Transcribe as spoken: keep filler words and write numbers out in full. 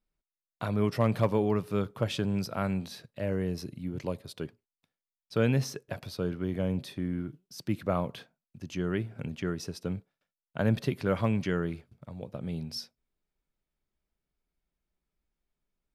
and we will try and cover all of the questions and areas that you would like us to. So in this episode, we're going to speak about the jury and the jury system, and in particular a hung jury and what that means.